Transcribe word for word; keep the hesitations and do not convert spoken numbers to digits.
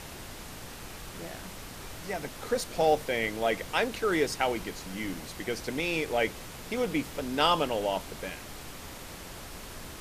Yeah. Yeah, the Chris Paul thing, like, I'm curious how he gets used, because to me, like, he would be phenomenal off the bench.